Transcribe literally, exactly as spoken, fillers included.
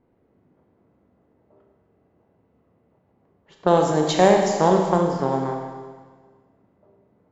Что означает сон Фанзона?